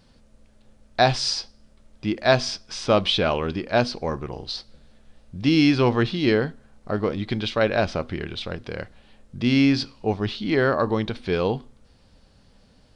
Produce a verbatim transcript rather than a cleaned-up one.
s, the s subshell, or the s orbitals. These over here are going, you can just write s up here, just right there. These over here are going to fill